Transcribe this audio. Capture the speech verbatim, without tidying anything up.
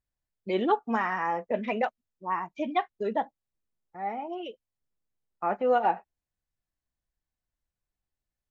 đến lúc mà cần hành động là trên nhấp dưới giật. Đấy, có chưa?